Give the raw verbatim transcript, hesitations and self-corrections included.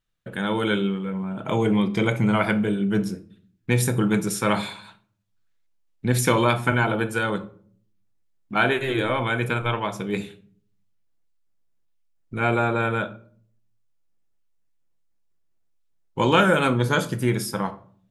كان اول ال... اول ما قلت لك ان انا بحب البيتزا. نفسي اكل بيتزا الصراحه. نفسي والله افني على بيتزا قوي. بقالي اه بقالي تلاتة اربعة اسابيع. لا لا لا لا. والله انا ما بسمعش كتير الصراحه.